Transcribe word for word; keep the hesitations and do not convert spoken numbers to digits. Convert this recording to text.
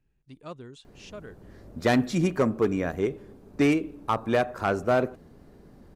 The others shuddered. ज्यांची ही company आहे ते आपल्या खासदार